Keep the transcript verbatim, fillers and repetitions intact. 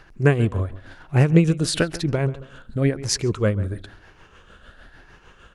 Nay, boy, I have neither the strength to bend, nor yet the skill to aim with it.